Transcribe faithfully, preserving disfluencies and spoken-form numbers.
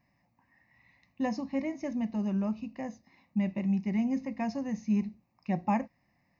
Las sugerencias metodológicas me permitiré en este caso decir que aparte